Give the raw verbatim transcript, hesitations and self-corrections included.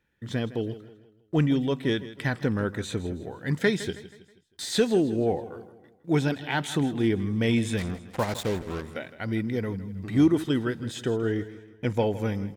For example, when you look at Captain America Civil War, and face it, Civil War was an absolutely amazing crossover event. I mean, you know, beautifully written story involving